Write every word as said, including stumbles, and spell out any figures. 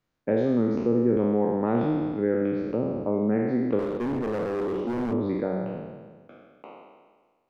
És una història d'amor màgic realista al Mèxic dels temps de la Revolució Mexicana.